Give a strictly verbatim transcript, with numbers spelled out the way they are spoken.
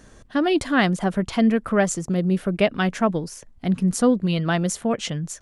How many times have her tender caresses made me forget my troubles, and consoled me in my misfortunes?